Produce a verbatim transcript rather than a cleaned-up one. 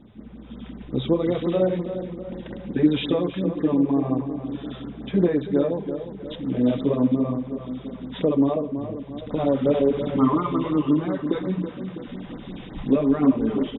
That's what I got today. These are stoking from uh, two days ago. And that's what I'm uh, set them up. Flower bells. My round is the neck, baby. Love round bells.